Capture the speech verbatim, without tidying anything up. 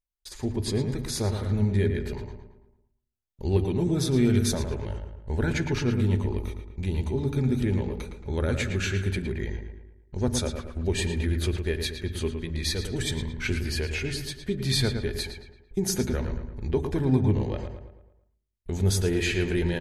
У пациенток с сахарным диабетом. Лагунова Зоя Александровна. Врач-акушер-гинеколог. Гинеколог-эндокринолог. Врач высшей категории. WhatsApp восемь девятьсот пять пятьсот пятьдесят восемь шестьдесят шесть пятьдесят пять. Инстаграм. Доктор Лагунова. В настоящее время